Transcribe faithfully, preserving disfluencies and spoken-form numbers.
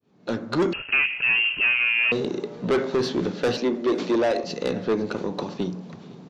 A good breakfast with a freshly baked delights and a fragrant cup of coffee.